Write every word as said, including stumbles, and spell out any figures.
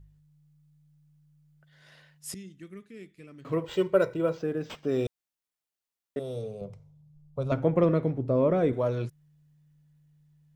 Sí, yo creo que, que la mejor opción para ti va a ser este, eh, pues la compra de una computadora, igual